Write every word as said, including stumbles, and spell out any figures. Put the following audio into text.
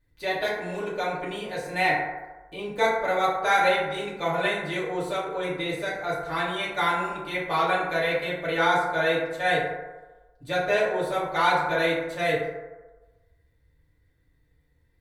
चैटक मूल company snap इंकक प्रवक्ता रवि दिन कहलनि जे ओसभ ओहि देशक स्थानीय कानून के पालन करय के प्रयास करैत छथि जतय ओसभ काज करैत छथि।